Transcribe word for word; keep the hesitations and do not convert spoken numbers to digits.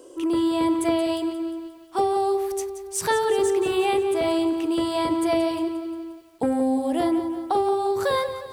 Knie en teen, hoofd, schouders, knie en teen, knie en teen. Oren, ogen,